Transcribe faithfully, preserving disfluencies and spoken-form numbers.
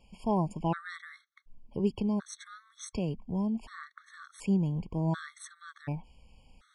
the fault of our rhetoric that we cannot strongly state one fact without seeming to belie some other.